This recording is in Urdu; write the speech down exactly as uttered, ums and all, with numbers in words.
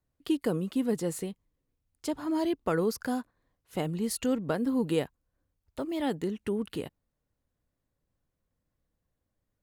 کی کمی کی وجہ سے جب ہمارے پڑوس کا فیملی اسٹور بند ہو گیا تو میرا دل ٹوٹ گیا۔